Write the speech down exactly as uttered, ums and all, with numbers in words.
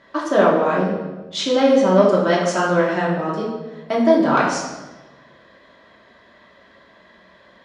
After a while, she lays a lot of eggs under her body and then dies.